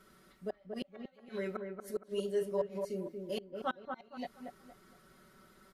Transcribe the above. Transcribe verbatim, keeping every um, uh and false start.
But we have in reverse, which means it's going to incline